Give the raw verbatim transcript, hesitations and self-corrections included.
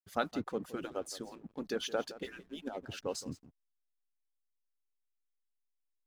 fand die Konföderation und der Stadt Elmina geschlossen.